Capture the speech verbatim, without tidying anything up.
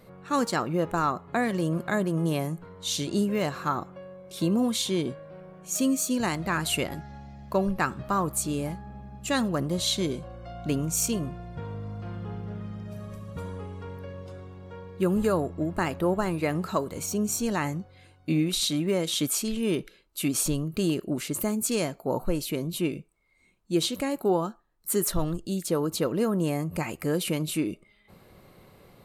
号角月报二零二零年十一月号，题目是新西兰大选，工党报捷，撰文的是林信。拥有五百多万人口的新西兰于十月十七日举行第五十三届国会选举，也是该国自从一九九六年改革选举